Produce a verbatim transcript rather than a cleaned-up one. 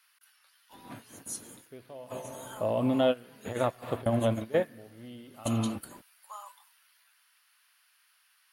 그래서 어, 어느 날 배가 아파서 병원 갔는데 뭐 위암